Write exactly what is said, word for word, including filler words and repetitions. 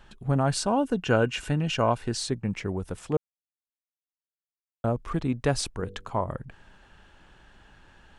When I saw the judge finish off his signature with a flirt, a pretty desperate card.